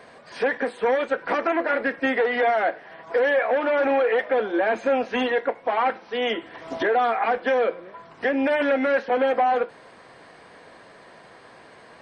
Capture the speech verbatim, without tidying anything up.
सिख सोच खत्म कर दी गई है। ਇਹ ਉਹਨਾਂ ਨੂੰ ਇੱਕ ਲੈਸਨ ਸੀ, ਇੱਕ ਪਾਠ ਸੀ ਜਿਹੜਾ ਅੱਜ ਕਿੰਨੇ ਲੰਮੇ ਸਮੇਂ ਬਾਅਦ